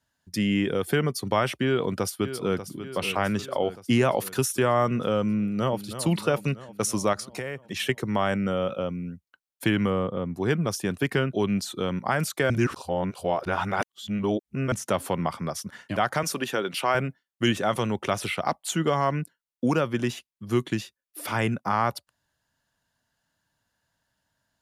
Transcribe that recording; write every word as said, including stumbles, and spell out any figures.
Die äh, Filme zum Beispiel, und das wird, äh, das wird wahrscheinlich äh, auch eher auf Christian, ähm, ne, auf dich zutreffen, dass du sagst, okay, ich schicke meine ähm, Filme ähm, wohin, dass die entwickeln und ähm, einscannen, davon machen lassen. Ja. Da kannst du dich halt entscheiden, will ich einfach nur klassische Abzüge haben oder will ich wirklich Feinart